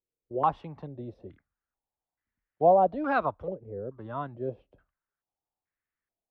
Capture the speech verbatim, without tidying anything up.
Washington, D C Well, I do have a point here beyond just